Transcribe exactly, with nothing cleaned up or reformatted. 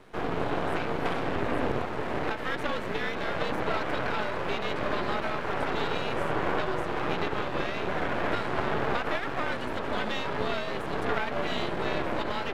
At first I was very nervous, but I took advantage of a lot of opportunities that was handed my way. Um, my favorite part of this deployment was interacting with a lot of